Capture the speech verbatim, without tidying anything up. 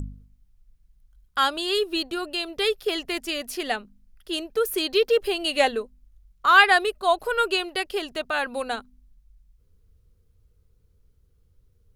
আমি এই ভিডিও গেমটাই খেলতে চেয়েছিলাম কিন্তু সিডিটা ভেঙে গেল। আর আমি কখনো গেমটা খেলতে পারব না।